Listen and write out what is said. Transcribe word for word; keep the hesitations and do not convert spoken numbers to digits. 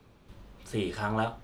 สี่ครั้งแล้ว